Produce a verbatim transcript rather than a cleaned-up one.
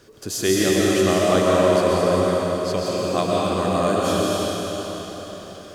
to say others not by God is something that happens in our lives.